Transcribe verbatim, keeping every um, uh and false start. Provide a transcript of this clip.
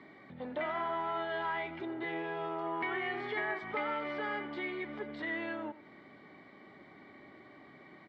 And all I can do is just pour some tea for two.